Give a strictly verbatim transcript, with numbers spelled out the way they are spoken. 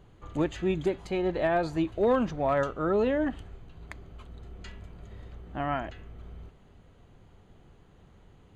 which we dictated as the orange wire earlier. All right.